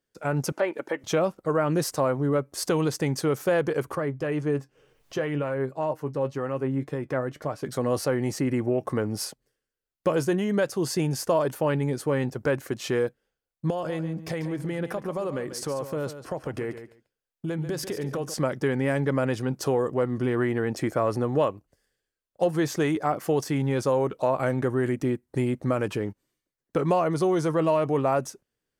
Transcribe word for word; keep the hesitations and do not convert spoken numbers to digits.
And to paint a picture, around this time, we were still listening to a fair bit of Craig David, J-Lo, Artful Dodger and other U K garage classics on our Sony C D Walkmans. But as the new metal scene started finding its way into Bedfordshire, Martin, Martin came, came with me and a couple of other mates to our first, first proper gig, gig. Limp Bizkit and Godsmack doing the Anger Management tour at Wembley Arena in two thousand one. Obviously, at fourteen years old, our anger really did need managing. But Martin was always a reliable lad,